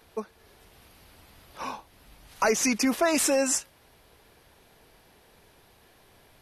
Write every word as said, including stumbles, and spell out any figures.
I see two faces!